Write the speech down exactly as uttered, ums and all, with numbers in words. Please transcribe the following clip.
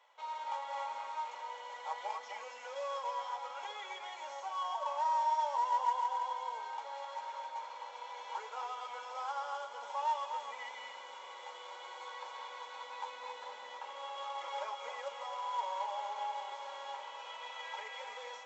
I want you to know I believe in your song. Rhythm and rhyme and harmony. You help me along.